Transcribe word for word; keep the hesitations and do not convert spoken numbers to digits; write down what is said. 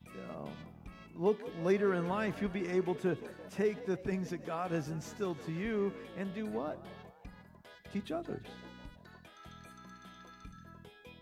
you know, look later in life, you'll be able to take the things that God has instilled to you and do what? Teach others.